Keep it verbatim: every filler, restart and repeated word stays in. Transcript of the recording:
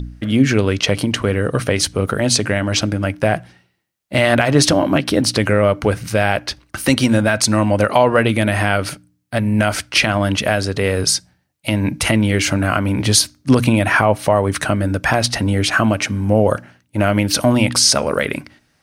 usually checking Twitter or Facebook or Instagram or something like that. And I just don't want my kids to grow up with that, thinking that that's normal. They're already going to have enough challenge as it is in ten years from now. I mean, just looking at how far we've come in the past ten years, how much more, you know, I mean, it's only accelerating.